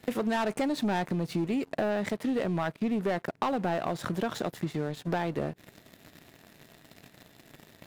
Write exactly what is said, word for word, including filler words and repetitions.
Even wat nader kennis maken met jullie. Uh, Gertrude en Mark, jullie werken allebei als gedragsadviseurs bij de